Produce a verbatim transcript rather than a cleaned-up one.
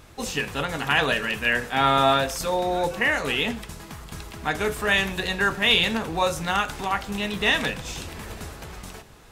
bullshit that I'm gonna highlight right there. Uh, so apparently, my good friend Ender Pain was not blocking any damage.